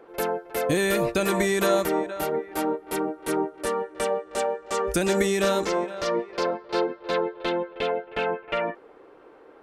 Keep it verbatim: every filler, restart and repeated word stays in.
Hey, turn the beat up. Turn the beat up.